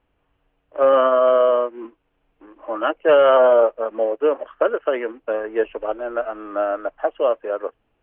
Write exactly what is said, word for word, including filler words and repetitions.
هناك مواضيع مختلفة يجب علينا أن نبحثها في هذا